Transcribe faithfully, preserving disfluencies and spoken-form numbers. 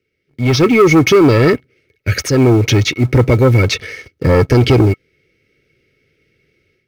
Jeżeli już uczymy, a chcemy uczyć i propagować ten kierunek,